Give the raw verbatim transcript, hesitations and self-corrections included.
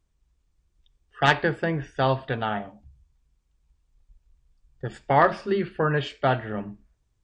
Practicing self-denial. The sparsely furnished bedroom